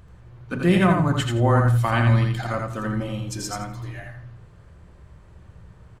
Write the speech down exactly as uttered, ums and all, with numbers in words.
The date on which Ward finally cut up the remains is unclear.